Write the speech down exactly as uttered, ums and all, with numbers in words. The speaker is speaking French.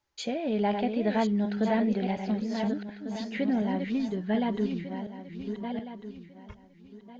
est la cathédrale Notre-Dame de l'Assomption, située dans la ville de Valladolid.